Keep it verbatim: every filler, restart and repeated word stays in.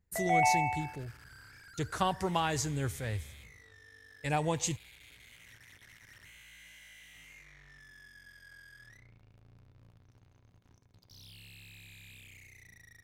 influencing people to compromise in their faith. And I want you to